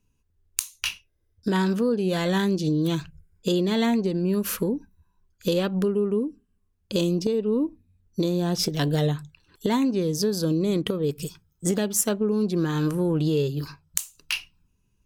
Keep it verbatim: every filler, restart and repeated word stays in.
Manvuuli ya langi nnya. Erina langi emmyufu, eya bbululu, enjeru n'eya kiragala. Langi ezo zonna entobeke zirabisa bulungi manvuuli eyo.